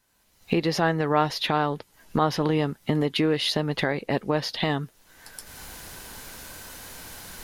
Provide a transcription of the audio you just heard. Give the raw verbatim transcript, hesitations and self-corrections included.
He designed the Rothschild Mausoleum in the Jewish Cemetery at West Ham.